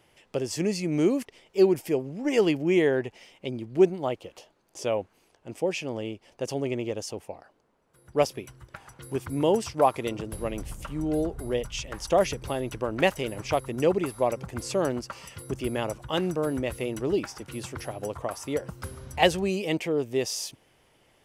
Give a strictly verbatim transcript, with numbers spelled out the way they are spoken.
But as soon as you moved, it would feel really weird and you wouldn't like it. So unfortunately, that's only going to get us so far. Recipe. With most rocket engines running fuel-rich and Starship planning to burn methane, I'm shocked that nobody has brought up concerns with the amount of unburned methane released if used for travel across the Earth. As we enter this